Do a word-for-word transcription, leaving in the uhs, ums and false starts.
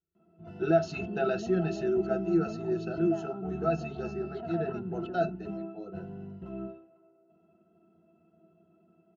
Las instalaciones educativas y de salud son muy básicas y requieren importantes mejoras.